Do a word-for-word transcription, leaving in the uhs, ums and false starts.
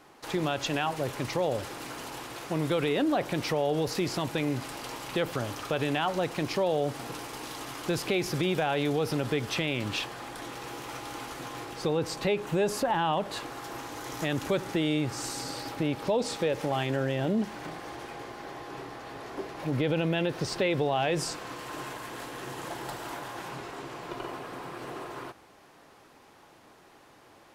too much in outlet control. When we go to inlet control, we'll see something different. But in outlet control, this case of E value wasn't a big change. So let's take this out and put the, the close fit liner in. We'll give it a minute to stabilize.